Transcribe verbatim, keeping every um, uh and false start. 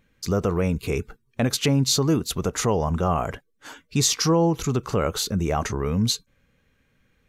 leather rain cape and exchanged salutes with a troll on guard. He strolled through the clerks in the outer rooms